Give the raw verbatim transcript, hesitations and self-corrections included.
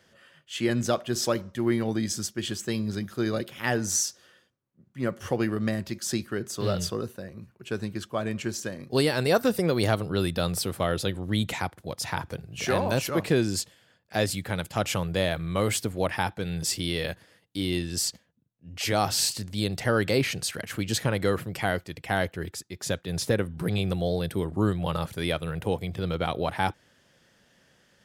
she ends up just like doing all these suspicious things and clearly like has, you know, probably romantic secrets or mm. that sort of thing, which I think is quite interesting. Well, yeah. And the other thing that we haven't really done so far is like recapped what's happened. Sure, and that's sure. because, as you kind of touch on there, most of what happens here is just the interrogation stretch. We just kind of go from character to character, ex- except instead of bringing them all into a room one after the other and talking to them about what happened,